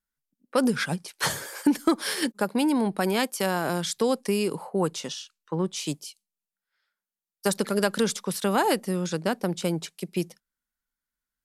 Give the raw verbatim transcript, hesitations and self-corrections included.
Подышать. Ну, как минимум понять, что ты хочешь получить. Потому что когда крышечку срывает, и уже, да, там чайничек кипит,